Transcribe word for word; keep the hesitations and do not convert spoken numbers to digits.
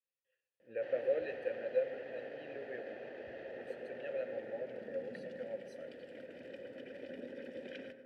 La parole est à Madame Annie Le Houerou, pour soutenir l'amendement numéro cent quarante-cinq.